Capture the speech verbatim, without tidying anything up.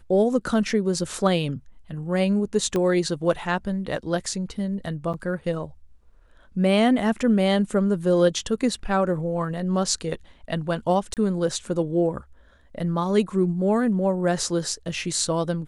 All the country was aflame and rang with the stories of what happened at Lexington and Bunker Hill. Man after man from the village took his powder horn and musket and went off to enlist for the war, and Molly grew more and more restless as she saw them